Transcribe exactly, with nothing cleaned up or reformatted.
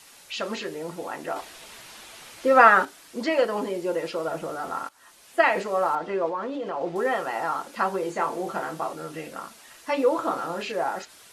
什么是领土完整，对吧？你这个东西就得说道说道了。再说了，这个王毅呢，我不认为啊他会向乌克兰保证这个，他有可能是